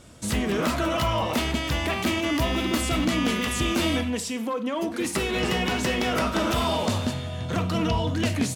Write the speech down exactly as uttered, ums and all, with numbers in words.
Сильный рок-н-ролл, какие могут быть сомнения, ведь именно сегодня у Кристины день рождения. Рок-н-ролл, рок-н-ролл для Кристины.